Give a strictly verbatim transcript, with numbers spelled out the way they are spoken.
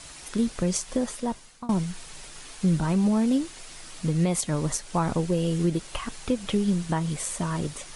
sleepers still slept on, and by morning the miser was far away with the captive dream by his side.